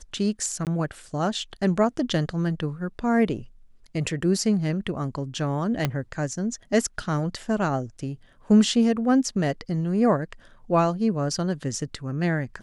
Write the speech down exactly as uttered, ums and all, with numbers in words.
cheeks somewhat flushed, and brought the gentleman to her party, introducing him to Uncle John and her cousins as Count Ferralti, whom she had once met in New York while he was on a visit to America.